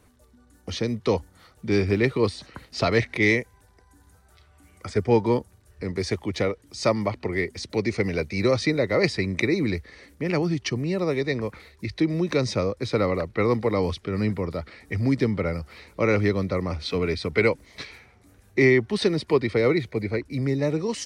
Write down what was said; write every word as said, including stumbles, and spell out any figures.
oyento de Desde Lejos, sabés que hace poco empecé a escuchar zambas porque Spotify me la tiró así en la cabeza, increíble. Mirá la voz de hecho mierda que tengo y estoy muy cansado, esa es la verdad, perdón por la voz, pero no importa, es muy temprano. Ahora les voy a contar más sobre eso, pero eh, puse en Spotify, abrí Spotify y me largó